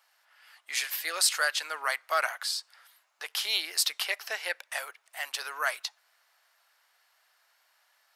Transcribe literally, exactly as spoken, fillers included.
You should feel a stretch in the right buttocks. The key is to kick the hip out and to the right.